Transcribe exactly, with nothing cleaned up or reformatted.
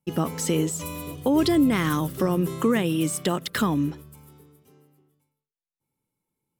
boxes. Order now from grays dot com.